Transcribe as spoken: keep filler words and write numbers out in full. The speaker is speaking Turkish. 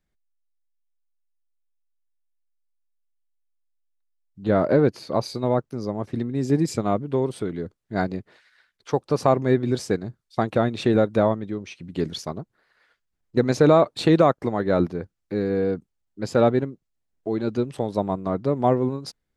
Ya evet, aslına baktığın zaman filmini izlediysen abi doğru söylüyor. Yani çok da sarmayabilir seni. Sanki aynı şeyler devam ediyormuş gibi gelir sana. Ya mesela şey de aklıma geldi. Ee, mesela benim oynadığım son zamanlarda Marvel'ın